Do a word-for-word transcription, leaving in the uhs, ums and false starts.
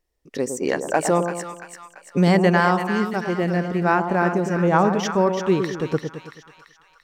interessiert. Also, wir haben dann auch vielfach in den Privatradios haben wir auch den Sport berichtet.